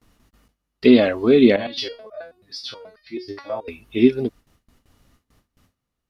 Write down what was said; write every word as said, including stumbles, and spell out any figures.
They are very agile and strong physically, even